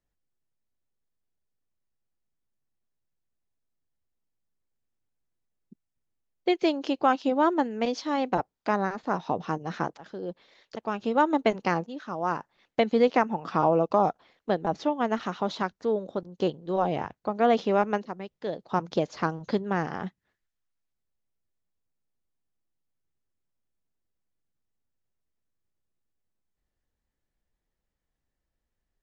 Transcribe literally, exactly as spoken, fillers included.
จริงๆคิดกวางคิดว่ามันไม่ใช่แบบการรักษาเผ่าพันธุ์นะคะแต่คือแต่กวางคิดว่ามันเป็นการที่เขาอะเป็นพฤติกรรมของเขาแล้วก็เหมือนแบบช่วงนั้นนะคะเขาชักจูงคนเก่งด้วยอะกวางก็เลยคิดว่ามันทำให้เกิดความเกลียดชังขึ้นมา